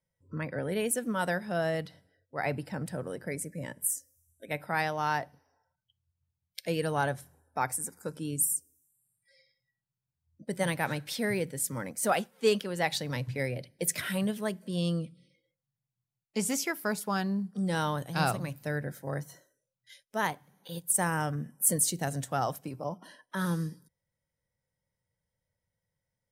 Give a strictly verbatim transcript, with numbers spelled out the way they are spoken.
my early days of motherhood where I become totally crazy pants. Like I cry a lot. I eat a lot of boxes of cookies. But then I got my period this morning. So I think it was actually my period. It's kind of like being... Is this your first one? No, I think oh. it's like my third or fourth. But it's um since two thousand twelve, people. Um,